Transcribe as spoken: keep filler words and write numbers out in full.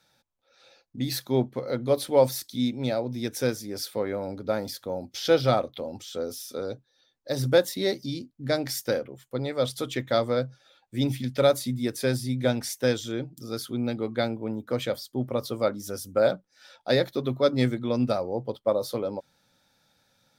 Biskup Gocłowski miał diecezję swoją gdańską przeżartą przez esbecję i gangsterów, ponieważ co ciekawe, w infiltracji diecezji gangsterzy ze słynnego gangu Nikosia współpracowali z S B, a jak to dokładnie wyglądało pod parasolem